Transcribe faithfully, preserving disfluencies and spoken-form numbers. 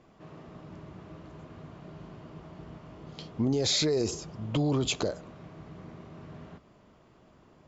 мне шесть дурочка